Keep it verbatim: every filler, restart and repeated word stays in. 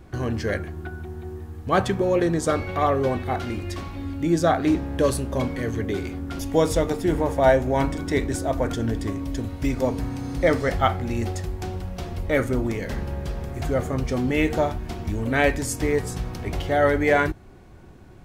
one hundred. Matthew Bowling is an all-round athlete. These athletes doesn't come every day. Sports Soccer three forty-five want to take this opportunity to big up every athlete everywhere. If you are from Jamaica, the United States, the Caribbean,